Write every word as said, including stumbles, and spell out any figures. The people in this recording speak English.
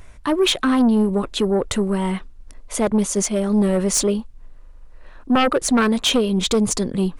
"I wish I knew what you ought to wear," said Missus Hale nervously. Margaret's manner changed instantly.